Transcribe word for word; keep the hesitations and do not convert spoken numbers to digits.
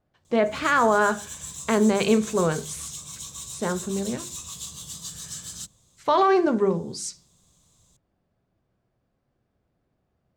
their power and their influence. Sound familiar? Following the rules.